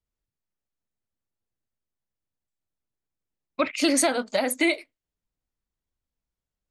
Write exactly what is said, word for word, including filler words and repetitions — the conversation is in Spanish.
¿Por qué los adoptaste?